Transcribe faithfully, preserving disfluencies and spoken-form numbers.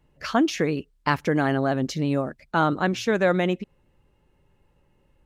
country after nine eleven to New York. Um, I'm sure there are many people